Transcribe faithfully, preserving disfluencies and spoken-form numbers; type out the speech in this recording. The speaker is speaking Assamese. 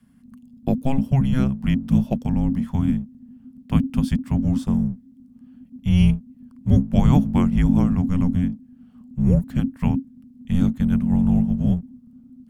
অকলশৰীয়া বৃদ্ধসকলৰ বিষয়ে তথ্যচিত্ৰবোৰ চাওঁ। ই মোক বয়স বাঢ়ি অহাৰ লগে লগে মোৰ ক্ষেত্ৰত এয়া কেনেধৰণৰ হ'ব